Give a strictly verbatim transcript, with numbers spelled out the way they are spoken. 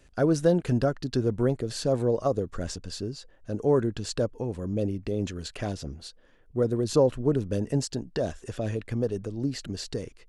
I was then conducted to the brink of several other precipices and ordered to step over many dangerous chasms, where the result would have been instant death if I had committed the least mistake.